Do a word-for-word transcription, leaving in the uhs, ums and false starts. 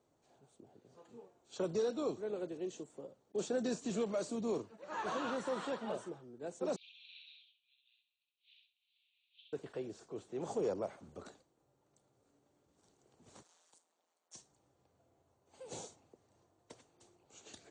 اسمح لي. اش غدير هادوك؟ لا لا غادي غير نشوف. واش انا داير استجواب مع سدور؟ خليني نصاوب شاك ما اسمح لي. كيقيس الكوستيم اخويا الله يحبك.